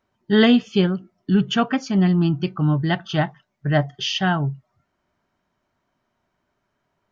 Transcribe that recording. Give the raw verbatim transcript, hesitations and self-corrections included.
Layfield luchó ocasionalmente como Blackjack Bradshaw.